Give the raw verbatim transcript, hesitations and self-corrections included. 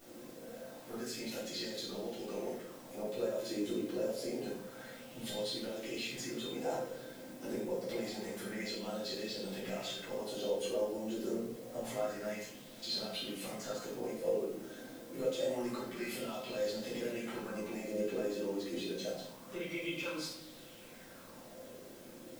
But it seems like these eggs are going up and going up. You know, playoff teams will be playoff teams, and unfortunately relegation teams will be that. I think what the pleasing thing for me as a manager is, and I think our supporters all twelve hundred of them on Friday night, which is an absolutely fantastic way forward. We've got genuinely good belief in our players, and I think at any club when you believe in your players, it always gives you a chance. Did he give you a chance?